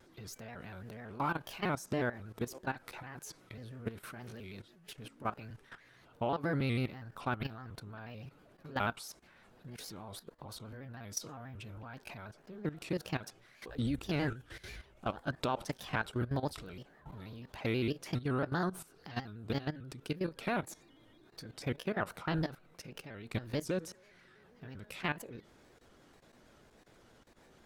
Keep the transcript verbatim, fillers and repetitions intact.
is there, and there are a lot of cats there, and this black cat is really friendly. She's rocking all over me and climbing onto my laps. And she's also, also a very nice orange and white cat. They're a very cute cat. You can uh, adopt a cat remotely. You pay ten euro a month, and then they give you a cat to take care of, kind of take care. You can visit. I mean, the cat is